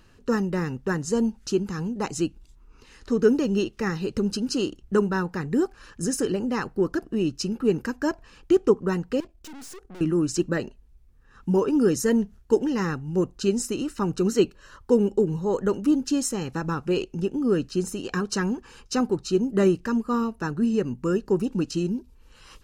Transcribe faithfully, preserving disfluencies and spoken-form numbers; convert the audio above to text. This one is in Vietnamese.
toàn Đảng, toàn dân chiến thắng đại dịch. Thủ tướng đề nghị cả hệ thống chính trị, đồng bào cả nước dưới sự lãnh đạo của cấp ủy chính quyền các cấp tiếp tục đoàn kết, chung sức đẩy lùi dịch bệnh. Mỗi người dân cũng là một chiến sĩ phòng chống dịch, cùng ủng hộ, động viên, chia sẻ và bảo vệ những người chiến sĩ áo trắng trong cuộc chiến đầy cam go và nguy hiểm với covid mười chín.